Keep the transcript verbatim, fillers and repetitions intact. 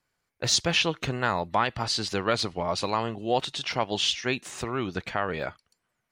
A special canal bypasses the reservoirs, allowing water to travel straight through the carrier.